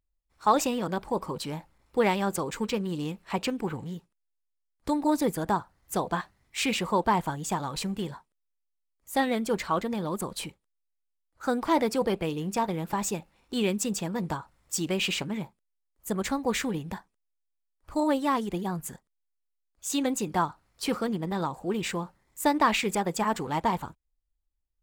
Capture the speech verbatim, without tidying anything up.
好险有那破口诀，不然要走出这密林还真不容易。东郭罪责道：“走吧，是时候拜访一下老兄弟了。”三人就朝着那楼走去。很快的就被北林家的人发现，一人近前问道：“几位是什么人？怎么穿过树林的？”颇为讶异的样子。西门锦道：“去和你们那老狐狸说，三大世家的家主来拜访。”